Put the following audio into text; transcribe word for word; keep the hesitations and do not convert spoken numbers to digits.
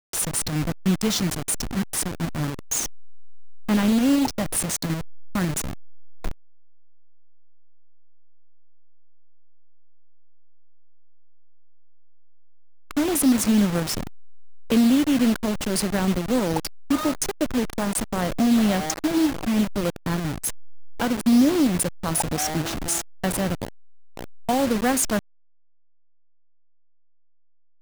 system that conditions us to eat certain herbs. And I named that system carnism. Carnism is universal. In meat-eating cultures around the world, people typically classify only a tiny handful of animals, out of millions of possible species, as edible. All the rest are